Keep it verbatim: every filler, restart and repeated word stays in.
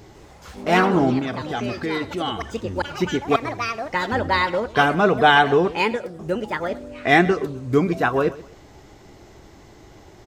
eo nổ mẹ chả một cái chọn chỉ kịp quật cả mấy lục gà đốt cả mấy lục gà đốt em được đúng cái chảo ấy em được đúng cái chảo ấy